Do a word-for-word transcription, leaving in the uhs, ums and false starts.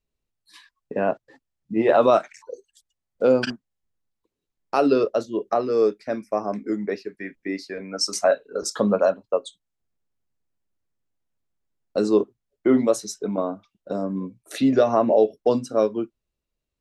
Ja, nee, aber ähm, alle, also alle Kämpfer haben irgendwelche Wehwehchen. Das ist halt, es kommt halt einfach dazu. Also irgendwas ist immer. Ähm, viele haben auch Unterrücken,